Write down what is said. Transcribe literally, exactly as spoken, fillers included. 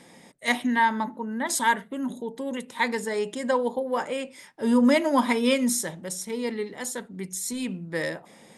احنا ما كناش عارفين خطورة حاجة زي كده، وهو ايه، يومين وهينسى، بس هي للأسف بتسيب